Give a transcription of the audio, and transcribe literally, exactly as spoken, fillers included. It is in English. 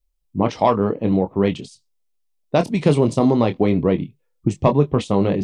much harder and more courageous. That's because when someone like Wayne Brady, whose public persona is